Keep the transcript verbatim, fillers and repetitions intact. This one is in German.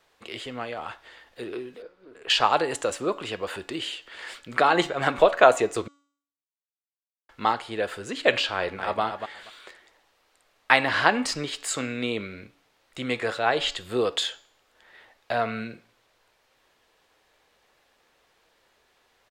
ich immer, ja, äh, schade ist das wirklich, aber für dich. Gar nicht bei meinem Podcast jetzt so. Mag jeder für sich entscheiden, Nein, aber, aber eine Hand nicht zu nehmen, die mir gereicht wird, ähm,